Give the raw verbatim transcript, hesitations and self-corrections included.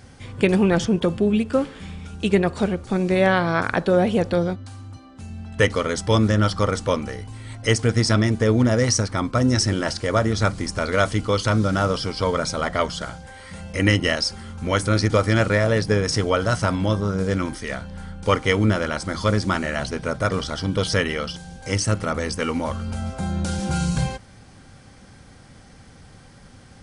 que no es un asunto público y que nos corresponde a, a todas y a todos. Te corresponde, nos corresponde. Es precisamente una de esas campañas en las que varios artistas gráficos han donado sus obras a la causa. En ellas muestran situaciones reales de desigualdad a modo de denuncia, porque una de las mejores maneras de tratar los asuntos serios es a través del humor.